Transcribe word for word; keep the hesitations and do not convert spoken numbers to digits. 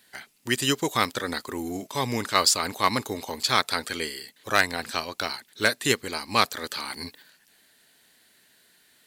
วิทยุเพื่อความตระหนักรู้ข้อมูลข่าวสารความมั่นคงของชาติทางทะเลรายงานข่าวอากาศและเทียบเวลามาตรฐาน